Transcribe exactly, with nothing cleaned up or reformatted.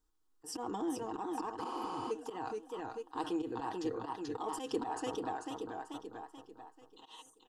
It's not mine. It's not mine. I picked it up. Picked it up. I can give it back to her. I'll take it back. Take it back. Take it back. Take it back. Take it back. Take it back.